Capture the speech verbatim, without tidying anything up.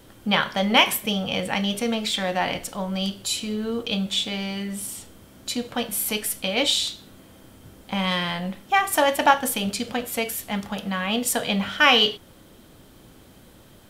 Now, the next thing is I need to make sure that it's only two inches, two point six-ish. And yeah, so it's about the same, two point six and zero point nine. So in height,